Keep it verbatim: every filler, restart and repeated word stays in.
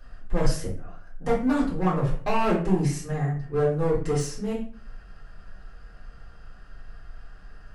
possible that not one of all these men will notice me?